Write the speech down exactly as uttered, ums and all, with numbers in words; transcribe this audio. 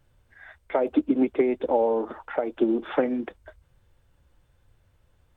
try to imitate or try to friend